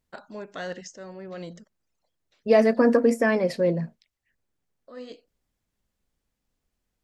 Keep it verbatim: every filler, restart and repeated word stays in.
Ah, muy padre, estaba muy bonito. ¿Y hace cuánto fuiste a Venezuela? Oye,